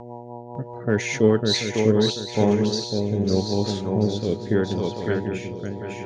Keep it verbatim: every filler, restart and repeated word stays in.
Her short stories, poems, and novels also appeared in Spanish.